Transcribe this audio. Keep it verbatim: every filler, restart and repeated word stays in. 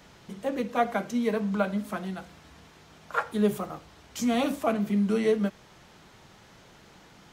e be ta kati yere blani fanina ah il est fana tu as un fan film doye